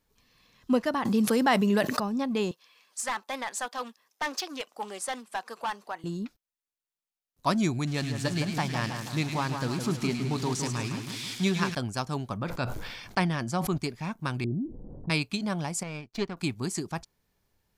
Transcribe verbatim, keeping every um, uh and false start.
Mời các bạn đến với bài bình luận có nhan đề Giảm tai nạn giao thông, tăng trách nhiệm của người dân và cơ quan quản lý. Có nhiều nguyên nhân dẫn đến tai nạn liên quan tới phương tiện mô tô xe máy, như hạ tầng giao thông còn bất cập, tai nạn do phương tiện khác mang đến, hay kỹ năng lái xe chưa theo kịp với sự phát triển.